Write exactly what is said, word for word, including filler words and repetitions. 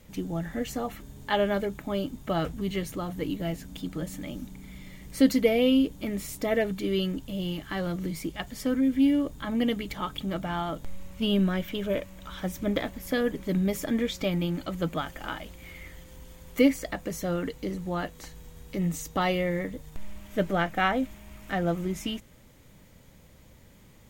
do one herself at another point, but we just love that you guys keep listening. So today, instead of doing a I Love Lucy episode review, I'm going to be talking about the My Favorite Husband episode, The Misunderstanding of the Black Eye. This episode is what inspired The Black Eye, I Love Lucy.